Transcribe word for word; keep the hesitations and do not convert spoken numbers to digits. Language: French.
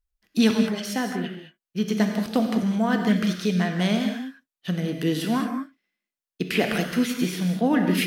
irremplaçable. Il était important pour moi d'impliquer ma mère, j'en avais besoin. Et puis après tout, c'était son rôle de